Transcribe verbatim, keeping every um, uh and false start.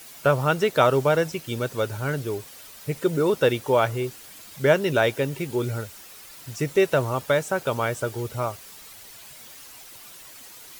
तव्हां जे कारोबार जी क़ीमत वधाइण जो हिकु ॿियो तरीक़ो आहे ॿियनि इलाइक़नि खे ॻोल्हणु जिते तव्हां पैसा कमाए सघो था।